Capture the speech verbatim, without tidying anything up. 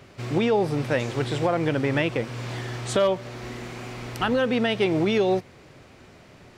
wheels and things, which is what I'm going to be making. So I'm going to be making wheels